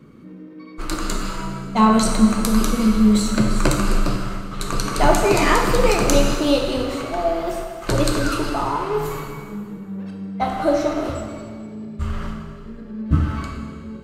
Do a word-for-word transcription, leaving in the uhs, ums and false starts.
That was completely useless. That was an accident making it useless. Wasting two bombs. That push away.